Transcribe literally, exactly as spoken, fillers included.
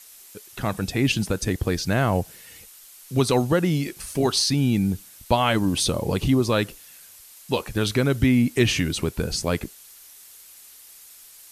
confrontations that take place now was already foreseen by Rousseau. Like, he was like, look, there's going to be issues with this. Like,